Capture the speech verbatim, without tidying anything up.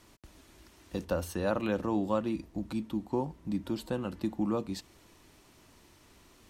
Eta zeharlerro ugari ukituko dituzten artikuluak izango dira.